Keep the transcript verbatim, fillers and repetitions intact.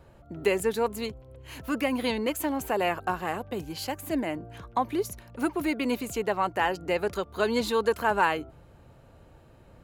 Dès aujourd'hui, vous gagnerez un excellent salaire horaire payé chaque semaine. En plus, vous pouvez bénéficier d'avantages dès votre premier jour de travail.